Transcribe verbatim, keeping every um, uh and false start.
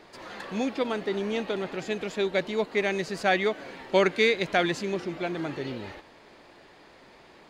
Mucho mantenimiento en nuestros centros educativos que era necesario porque establecimos un plan de mantenimiento.